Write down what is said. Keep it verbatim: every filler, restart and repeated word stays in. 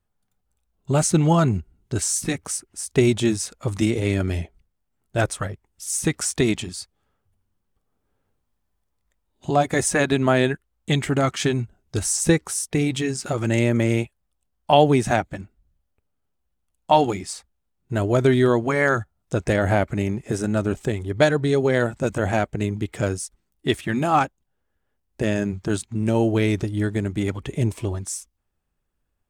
Lesson one, the six stages of the A M A. That's right, six stages. Like I said in my introduction, the six stages of an A M A always happen. Always. Now, whether you're aware that they are happening is another thing. You better be aware that they're happening, because if you're not, then there's no way that you're going to be able to influence